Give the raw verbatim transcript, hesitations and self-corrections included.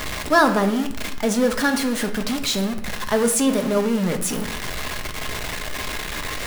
Well, Bunny, as you have come to me for protection, I will see that nobody hurts you.